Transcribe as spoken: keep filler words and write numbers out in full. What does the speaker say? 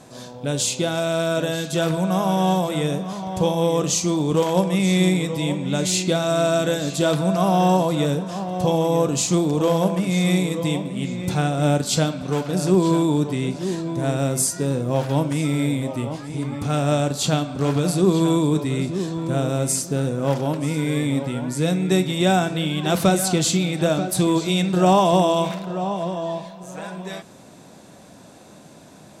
لشکر جوانای پرشور امیدیم، لشکر جوانای پرشور امیدیم، این پرچم رو به زودی دست آقا میدیم، این پرچم رو به زودی دست آقا میدیم. زندگی یعنی نفس کشیدم تو این راه،